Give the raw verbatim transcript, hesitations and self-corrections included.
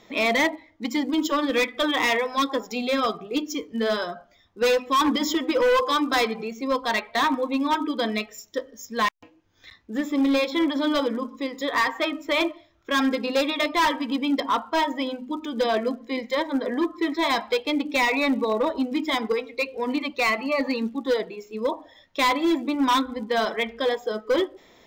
error which has been shown red color arrow mark as delay or glitch in the waveform. This should be overcome by the D C O corrector. Moving on to the next slide. The simulation result of the loop filter. As I said, from the delay detector, I will be giving the up as the input to the loop filter. From the loop filter, I have taken the carry and borrow, in which I am going to take only the carry as the input to the D C O. Carry has been marked with the red color circle.